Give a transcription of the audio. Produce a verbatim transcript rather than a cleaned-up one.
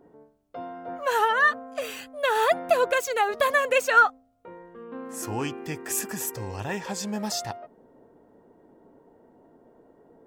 まあ、なんておかしな歌なんでしょう。そう言ってクスクスと笑い始めました。